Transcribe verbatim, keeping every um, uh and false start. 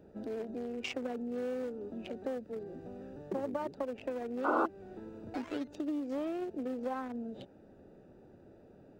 des, des chevaliers du château pour, pour battre les chevaliers. On peut utiliser les armes